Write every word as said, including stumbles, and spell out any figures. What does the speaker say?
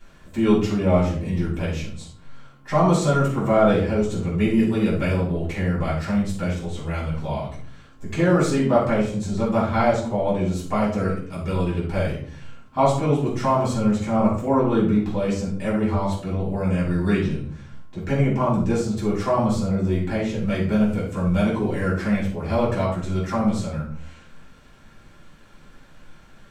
field triage of injured patients. Trauma centers provide a host of immediately available care by trained specialists around the clock. The care received by patients is of the highest quality despite their ability to pay. Hospitals with trauma centers cannot affordably be placed in every hospital or in every region. Depending upon the distance to a trauma center, the patient may benefit from medical air transport helicopter to the trauma center.